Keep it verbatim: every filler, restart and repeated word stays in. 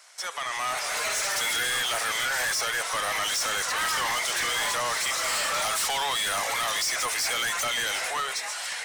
Panamá tendré las reuniones necesarias para analizar esto. En este momento estoy dedicado aquí al foro y a una visita oficial a Italia el jueves.